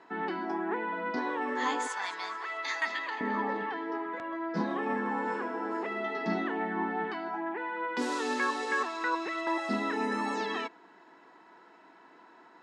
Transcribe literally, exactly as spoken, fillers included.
Hi, Simon.